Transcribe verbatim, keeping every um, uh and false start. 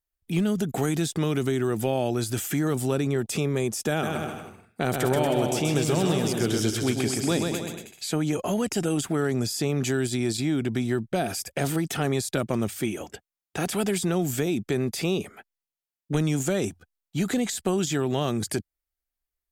You know, the greatest motivator of all is the fear of letting your teammates down. After, After all, a team is only as good as its weakest link. So you owe it to those wearing the same jersey as you to be your best every time you step on the field. That's why there's no vape in team. When you vape, you can expose your lungs to